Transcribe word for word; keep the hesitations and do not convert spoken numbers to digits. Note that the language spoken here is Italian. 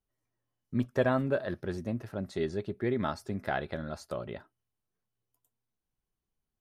Mitterrand è il presidente francese che più è rimasto in carica nella storia.